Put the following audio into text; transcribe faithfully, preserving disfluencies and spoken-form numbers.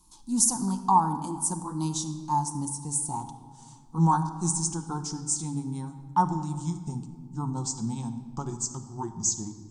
You certainly are an insubordination, as Miss Fisk said, remarked his sister Gertrude, standing near. I believe you think you're most a man, but it's a great mistake.